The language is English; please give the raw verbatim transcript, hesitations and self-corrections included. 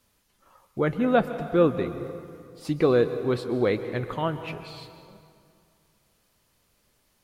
When he left the building, Sigalet was awake and conscious.